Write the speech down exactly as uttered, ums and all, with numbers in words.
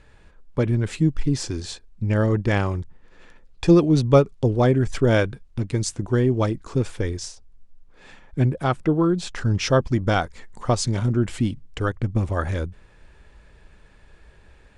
but in a few pieces narrowed down, till it was but a whiter thread against the grey-white cliff face, and afterwards turned sharply back, crossing a hundred feet direct above our head.